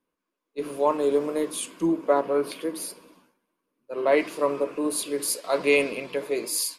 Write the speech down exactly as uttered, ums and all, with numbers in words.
If one illuminates two parallel slits, the light from the two slits again interface.